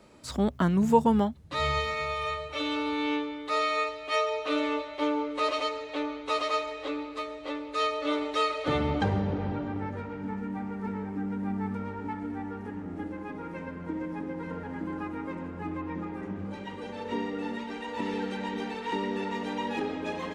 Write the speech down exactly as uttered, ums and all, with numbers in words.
seront un nouveau roman.